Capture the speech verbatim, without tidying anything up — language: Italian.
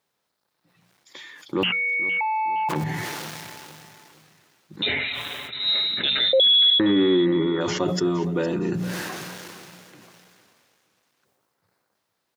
Lo, lo, lo... E ha fatto bene.